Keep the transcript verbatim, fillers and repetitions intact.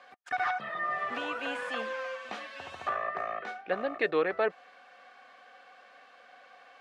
BBC. London के दौरे पर